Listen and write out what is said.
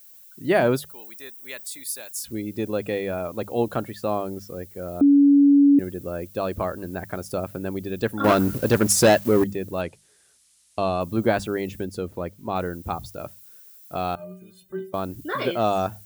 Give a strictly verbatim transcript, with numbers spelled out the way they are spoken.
Yeah, it was cool. We did. We had two sets. We did like a uh, like old country songs, like uh, you know, we did like Dolly Parton and that kind of stuff, and then we did a different one, a different set where we did like uh, bluegrass arrangements of like modern pop stuff, uh, which was pretty fun. Nice. Uh,